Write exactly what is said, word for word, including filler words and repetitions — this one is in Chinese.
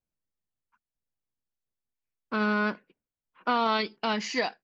嗯呃呃是。